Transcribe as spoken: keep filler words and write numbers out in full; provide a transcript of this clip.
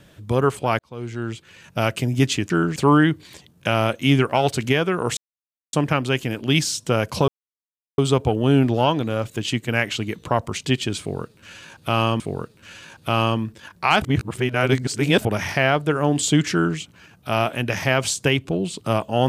Butterfly closures uh, can get you through, through uh, either altogether, or sometimes they can at least uh, close close up a wound long enough that you can actually get proper stitches for it. Um, for it, um, I think it's to have their own sutures uh, and to have staples uh, on